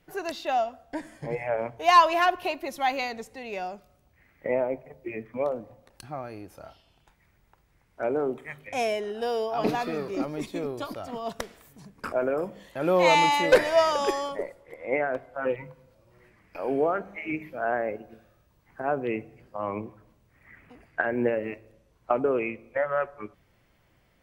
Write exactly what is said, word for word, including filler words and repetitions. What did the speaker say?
To the show. Yeah. Yeah, we have K-Piss right here in the studio. Yeah, K-Piss. How are you, sir? Hello. Hello. I'm with you. I'm with you, Talk sir. To us. Hello. Hello. I'm with you. Hello. Yeah, sorry. What if I have a song and uh, although it's never